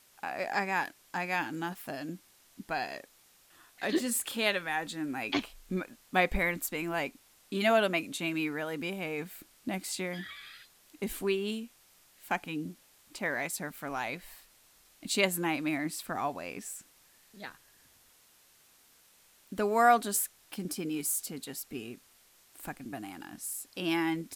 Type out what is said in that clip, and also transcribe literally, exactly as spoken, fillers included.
I, I got I got nothing, but I just can't imagine like m- my parents being like, you know what'll make Jamie really behave next year? If we fucking terrorize her for life and she has nightmares for always. Yeah. The world just continues to just be fucking bananas. And